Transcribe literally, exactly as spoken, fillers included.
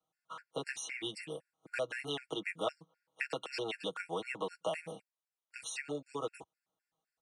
Это сведения, заданные прибегам, которые ни для кого не было тайной. Всему городу.